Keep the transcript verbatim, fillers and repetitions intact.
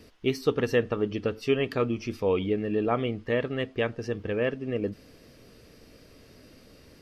Esso presenta vegetazione caducifoglie nelle lame interne e piante sempreverdi nelle